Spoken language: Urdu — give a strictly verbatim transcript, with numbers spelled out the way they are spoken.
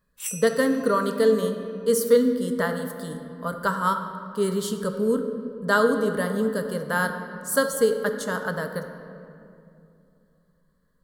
دکن کرونیکل نے اس فلم کی تعریف کی اور کہا کہ رشی کپور داؤد ابراہیم کا کردار سب سے اچھا ادا کرتا